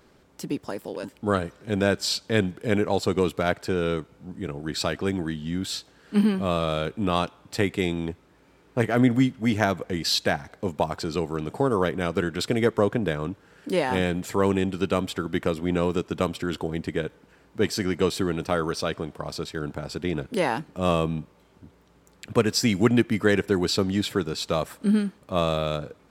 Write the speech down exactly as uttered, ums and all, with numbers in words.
to be playful with. Right. And that's and, and it also goes back to, you know, recycling, reuse, mm-hmm. uh, not taking like I mean we, we have a stack of boxes over in the corner right now that are just going to get broken down yeah. and thrown into the dumpster because we know that the dumpster is going to get basically goes through an entire recycling process here in Pasadena. Yeah. Um, but it's the wouldn't it be great if there was some use for this stuff? Mm-hmm. Uh,